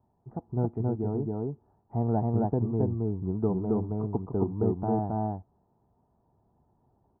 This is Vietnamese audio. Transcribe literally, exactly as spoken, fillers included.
khắp nơi trên thế giới, hàng loạt hàng loạt những tên miền, những đồn men cùng từ beta